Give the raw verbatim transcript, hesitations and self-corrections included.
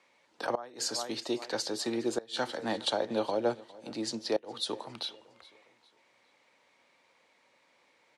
Dabei ist es wichtig, dass der Zivilgesellschaft eine entscheidende Rolle in diesem Dialog zukommt.